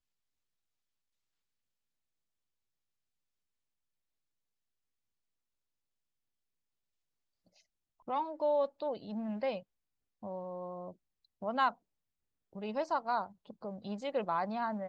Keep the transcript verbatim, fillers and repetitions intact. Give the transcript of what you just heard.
그런 것도 있는데, 어, 워낙 우리 회사가 조금 이직을 많이 하는